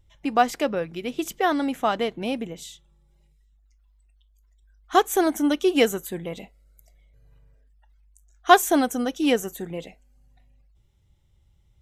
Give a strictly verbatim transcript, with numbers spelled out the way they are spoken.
bir başka bölgede hiçbir anlam ifade etmeyebilir. Hat sanatındaki yazı türleri. Hat sanatındaki yazı türleri.